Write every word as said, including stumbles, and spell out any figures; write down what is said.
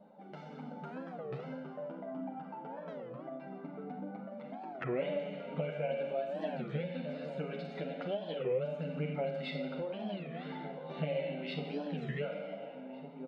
Great. Wi-Fi devices activated, storage is connected, errors and repartition recording, and we should be on to go.